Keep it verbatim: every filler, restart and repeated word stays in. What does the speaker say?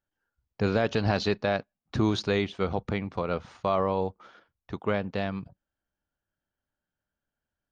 The legend has it that two slaves were hoping for the pharaoh to grant them